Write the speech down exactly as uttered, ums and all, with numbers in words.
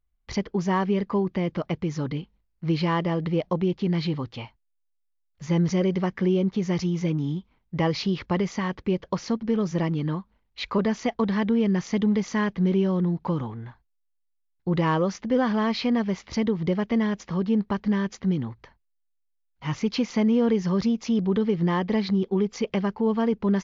Před uzávěrkou této epizody vyžádal dvě oběti na životě. Zemřeli dva klienti zařízení, dalších padesát pět osob bylo zraněno, škoda se odhaduje na sedmdesát milionů korun. Událost byla hlášena ve středu v devatenáct hodin patnáct minut. Hasiči seniory z hořící budovy v Nádražní ulici evakuovali po